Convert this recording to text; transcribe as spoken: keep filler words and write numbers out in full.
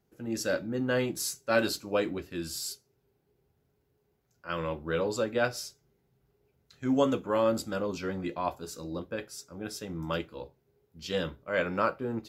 Tiffany's at Midnight. That is Dwight with his, I don't know, riddles, I guess. Who won the bronze medal during the Office Olympics? I'm going to say Michael. Jim. All right, I'm not doing